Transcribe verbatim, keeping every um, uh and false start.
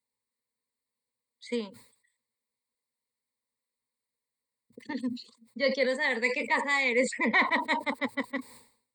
Sí. Yo quiero saber de qué casa eres.